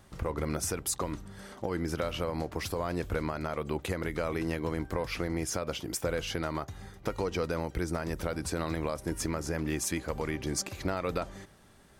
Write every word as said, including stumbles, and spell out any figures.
Program na srpskom. Ovim izražavamo poštovanje prema narodu Kemrigali i njegovim prošlim i sadašnjim starešinama. Također odajemo priznanje tradicionalnim vlasnicima zemlje i svih aboriđinskih naroda